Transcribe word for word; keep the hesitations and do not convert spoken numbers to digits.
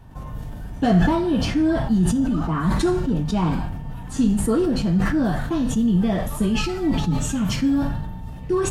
本班列车已经抵达终点站，请所有乘客带齐您的随身物品下车。